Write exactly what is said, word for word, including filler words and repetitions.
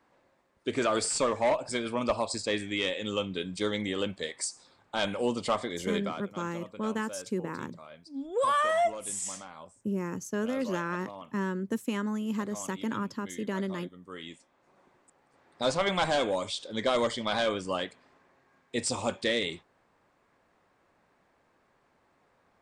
because I was so hot, because it was one of the hottest days of the year in London during the Olympics, and all the traffic was really bad. Replied, well, that's too bad. Times, what? Blood into my mouth. Yeah, so there's like, that. Um, the family had a second autopsy done in night. I was having my hair washed, and the guy washing my hair was like, "It's a hot day."